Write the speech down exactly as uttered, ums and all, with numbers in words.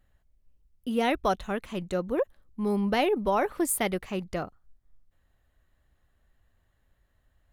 ইয়াৰ পথৰ খাদ্যবোৰ মুম্বাইৰ বৰ সুস্বাদু খাদ্য।